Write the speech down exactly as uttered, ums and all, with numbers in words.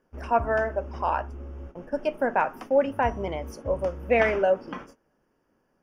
Cover the pot and cook it for about forty-five minutes over very low heat.